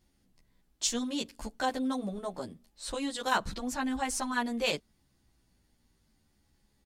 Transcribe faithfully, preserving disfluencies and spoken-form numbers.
주 및 국가등록 목록은 소유주가 부동산을 활성화하는 데